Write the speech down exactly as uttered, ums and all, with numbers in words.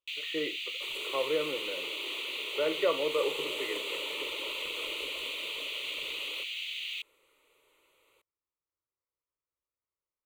bir şey kavrayamıyorum yani. Belki ama o da okudukça gelecek.